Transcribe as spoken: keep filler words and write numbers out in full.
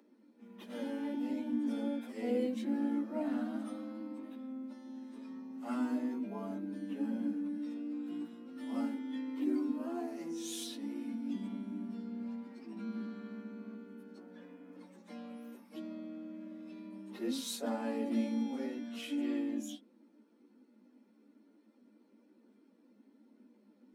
Turning the page around, I wonder, what do I see? Deciding which is